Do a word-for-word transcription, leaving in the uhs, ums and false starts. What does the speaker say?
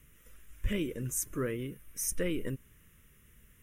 Pay and spray stay in